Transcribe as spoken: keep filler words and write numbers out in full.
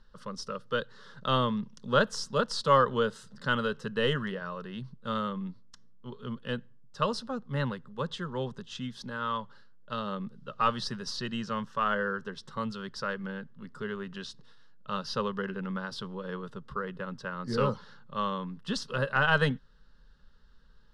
fun stuff. But um, let's let's start with kind of the today reality. Um, and tell us about, man, like, what's your role with the Chiefs now? Um, the, obviously, the city's on fire. There's tons of excitement. We clearly just uh, celebrated in a massive way with a parade downtown. Yeah. So um, just, I, I think